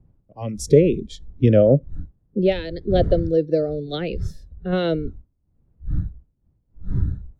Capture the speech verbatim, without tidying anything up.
on stage, you know? Yeah, and let them live their own life. Um,